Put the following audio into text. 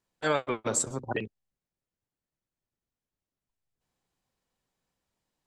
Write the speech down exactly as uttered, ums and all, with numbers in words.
ايوه بس فتح عليك.